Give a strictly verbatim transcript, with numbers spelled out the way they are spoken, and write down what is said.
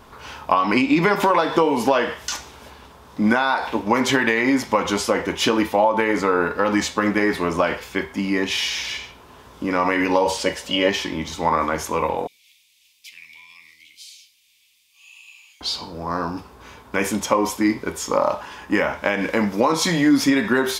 Um, even for like those like not winter days, but just like the chilly fall days or early spring days was like fifty-ish, you know, maybe low sixty-ish, and you just want a nice little, turn them on and just, so warm, nice and toasty. It's uh, yeah, and and once you use heated grips,